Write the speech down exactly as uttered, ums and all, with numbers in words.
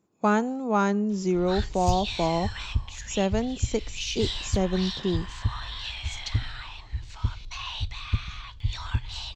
one one zero four four seven six eight seven two.